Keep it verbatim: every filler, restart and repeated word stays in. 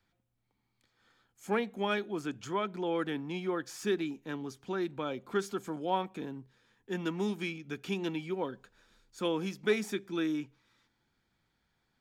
Frank White was a drug lord in New York City and was played by Christopher Walken in the movie The King of New York. So he's basically